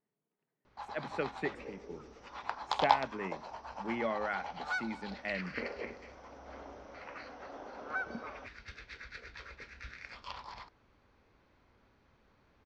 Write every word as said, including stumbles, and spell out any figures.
It's episode six, people. Sadly, we are at the season end.